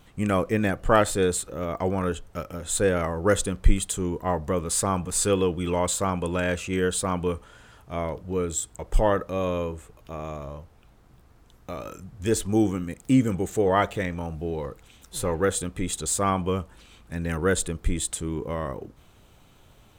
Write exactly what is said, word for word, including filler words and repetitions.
you know, in that process, uh, I want to uh, uh, say uh, rest in peace to our brother Samba Silla. We lost Samba last year. Samba uh, was a part of uh, uh, this movement even before I came on board. So rest in peace to Samba, and then rest in peace to uh,